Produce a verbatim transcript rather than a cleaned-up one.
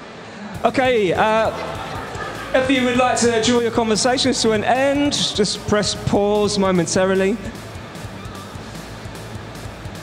Okay, uh, if you would like to draw your conversations to an end, just press pause momentarily.